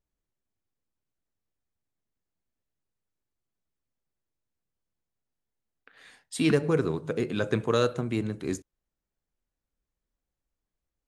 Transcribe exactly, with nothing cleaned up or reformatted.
Sí, de acuerdo. Ta- eh, La temporada también es